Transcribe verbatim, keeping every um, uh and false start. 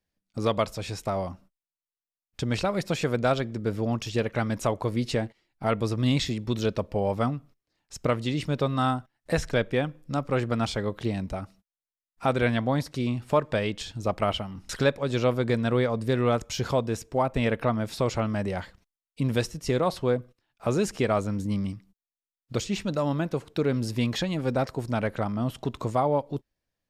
Zobacz, co się stało. Czy myślałeś, co się wydarzy, gdyby wyłączyć reklamy całkowicie albo zmniejszyć budżet o połowę? Sprawdziliśmy to na e-sklepie na prośbę naszego klienta. Adrian Jabłoński, four page, zapraszam. Sklep odzieżowy generuje od wielu lat przychody z płatnej reklamy w social mediach. Inwestycje rosły, a zyski razem z nimi. Doszliśmy do momentu, w którym zwiększenie wydatków na reklamę skutkowało